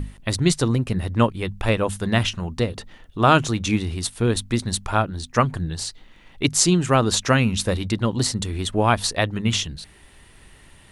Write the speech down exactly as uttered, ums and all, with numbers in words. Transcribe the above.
as Mister Lincoln had not yet paid off the national debt, largely due to his first business partner's drunkenness, it seems rather strange that he did not listen to his wife's admonitions.